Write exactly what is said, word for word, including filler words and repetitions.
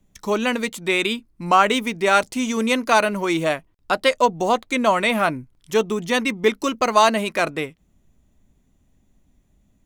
ਖੋਲ੍ਹਣ ਵਿੱਚ ਦੇਰੀ ਮਾੜੀ ਵਿਦਿਆਰਥੀ ਯੂਨੀਅਨ ਕਾਰਨ ਹੋਈ ਹੈ ਅਤੇ ਉਹ ਬਹੁਤ ਘਿਣਾਉਣੇ ਹਨ ਜੋ ਦੂਜਿਆਂ ਦੀ ਬਿਲਕੁਲ ਪਰਵਾਹ ਨਹੀਂ ਕਰਦੇ।